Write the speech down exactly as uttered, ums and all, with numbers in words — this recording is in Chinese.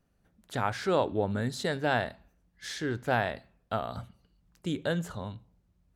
假设我们现在是在呃第 n 层，